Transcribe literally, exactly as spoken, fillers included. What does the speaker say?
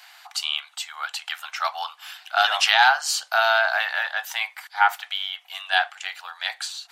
team to uh, to give them trouble. And uh, yeah. the Jazz, uh, I, I think, have to be in that particular mix.